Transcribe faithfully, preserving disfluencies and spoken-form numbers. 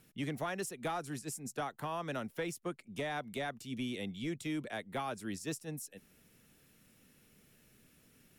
You can find us at gods resistance dot com and on Facebook, Gab, Gab T V, and YouTube at God's Resistance.